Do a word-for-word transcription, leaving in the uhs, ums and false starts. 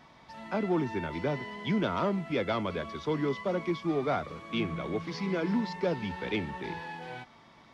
árboles de Navidad y una amplia gama de accesorios para que su hogar, tienda u oficina luzca diferente.